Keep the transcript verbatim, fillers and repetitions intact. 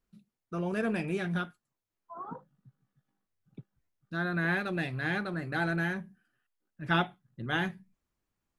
ตกลงได้ตำแหน่งหรือยังครับได้แล้วนะตำแหน่งนะตำแหน่งได้แล้วนะนะครับเห็นไหม